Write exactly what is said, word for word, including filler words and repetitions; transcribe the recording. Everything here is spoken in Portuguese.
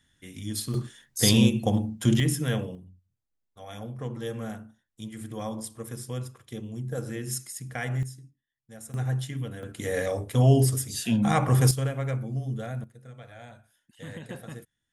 E isso tem, Sim, como tu disse, né, um, não é um problema individual dos professores, porque muitas vezes que se cai nesse, nessa narrativa, né, que é o que eu ouço, assim, ah, sim. professor é vagabundo, ah, não quer trabalhar, quer, quer fazer.